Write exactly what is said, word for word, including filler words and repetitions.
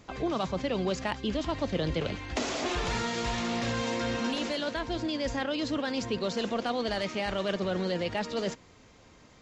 uno bajo cero en Huesca y dos bajo cero en Teruel. Ni pelotazos ni desarrollos urbanísticos. El portavoz de la D G A, Roberto Bermúdez de Castro,